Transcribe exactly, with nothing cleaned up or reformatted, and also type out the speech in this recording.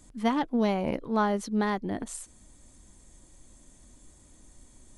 That way lies madness.